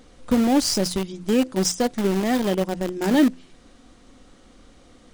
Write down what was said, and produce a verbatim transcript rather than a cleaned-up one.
commence à se vider, constate le maire, la Laura Waldman.